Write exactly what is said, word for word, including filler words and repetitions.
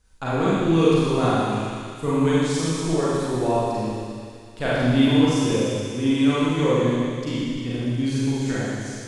I went below to the lounge, from which some chords were wafted. Captain Beagle was there, leaning over the organ, deep in a musical trance.